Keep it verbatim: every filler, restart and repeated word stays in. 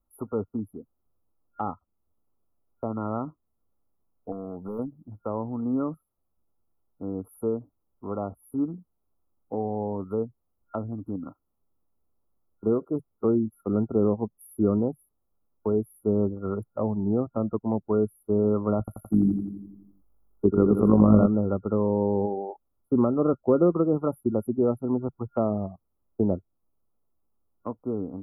Superficie. A. Canadá. O B. Estados Unidos. Eh, C. Brasil. O D. Argentina. Creo que estoy solo entre dos opciones. Puede ser Estados Unidos, tanto como puede ser Brasil. Yo creo que son los más grandes, ¿verdad? Pero si mal no recuerdo, creo que es Brasil, así que va a ser mi respuesta final. Ok,